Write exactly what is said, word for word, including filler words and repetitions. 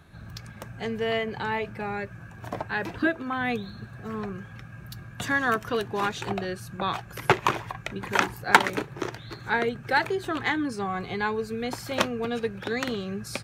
And then I got, I put my um, Turner acrylic wash in this box because I I got these from Amazon and I was missing one of the greens,